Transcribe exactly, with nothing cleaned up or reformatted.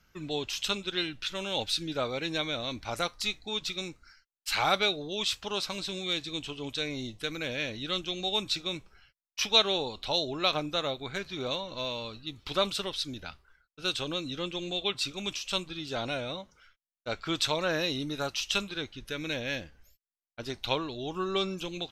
뭐 추천드릴 필요는 없습니다. 왜냐면 바닥 찍고 지금 사백오십 퍼센트 상승 후에 지금 조정장이기 때문에 이런 종목은 지금 추가로 더 올라간다라고 해도요 어, 이 부담스럽습니다. 그래서 저는 이런 종목을 지금은 추천드리지 않아요. 그 전에 이미 다 추천드렸기 때문에 아직 덜 오른 종목